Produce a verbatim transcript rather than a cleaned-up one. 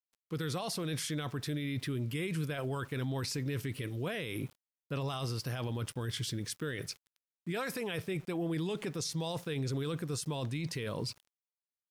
But there's also an interesting opportunity to engage with that work in a more significant way that allows us to have a much more interesting experience. The other thing I think that when we look at the small things and we look at the small details,